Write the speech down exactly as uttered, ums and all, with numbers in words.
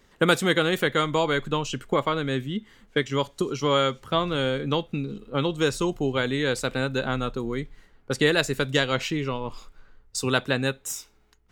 Là, Matthew McConaughey fait comme, bon, ben écoute, je sais plus quoi faire de ma vie. Fait que je vais, retou- je vais prendre une autre, un autre vaisseau pour aller euh, sur la planète de Anne Hathaway. Parce qu'elle, elle s'est fait garrocher, genre, sur la planète